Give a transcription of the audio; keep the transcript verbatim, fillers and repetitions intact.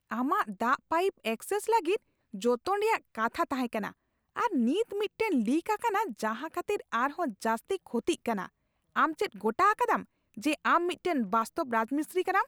ᱟᱢᱟᱜ ᱫᱟᱜ pipe access ᱞᱟᱹᱜᱤᱫ ᱡᱚᱛᱚᱱ ᱨᱮᱭᱟᱜ ᱠᱟᱛᱷᱟ ᱛᱟᱦᱮᱸ ᱠᱟᱱᱟ, ᱟᱨ ᱱᱤᱛ ᱢᱤᱫᱴᱟᱝ ᱞᱤᱠ ᱟᱠᱟᱱᱟ ᱡᱟᱦᱟᱸ ᱠᱷᱟᱹᱛᱤᱨ ᱟᱨᱦᱚᱸ ᱡᱟᱹᱥᱛᱤ ᱠᱷᱚᱛᱤᱜ ᱠᱟᱱᱟ ! ᱟᱢ ᱪᱮᱫ ᱜᱚᱴᱟ ᱟᱠᱟᱫᱟᱢ ᱡᱮ ᱟᱢ ᱢᱤᱫᱴᱟᱝ ᱵᱟᱥᱛᱚᱵ ᱨᱟᱡᱽᱢᱤᱥᱛᱨᱤ ᱠᱟᱱᱟᱢ ?